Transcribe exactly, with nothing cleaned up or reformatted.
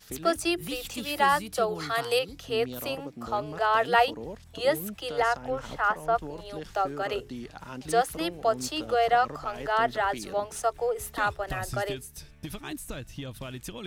त्यसपछि पृथ्वीराज चौहानले खेतसिंह खङ्गारलाई यस किल्लाको शासक नियुक्त गरे, जसले पछि गएर खङ्गार राजवंशको स्थापना गरे।